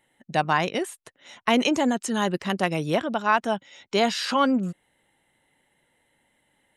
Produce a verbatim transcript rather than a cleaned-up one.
Dabei ist ein international bekannter Karriereberater, der schon